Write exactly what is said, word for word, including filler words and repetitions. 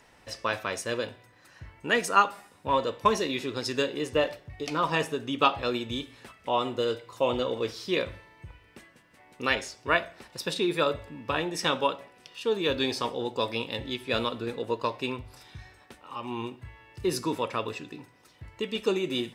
S five five seven. Next up, one of the points that you should consider is that it now has the debug L E D on the corner over here. Nice, right? Especially if you're buying this kind of board, surely you're doing some overclocking, and if you're not doing overclocking, um, it's good for troubleshooting. Typically, the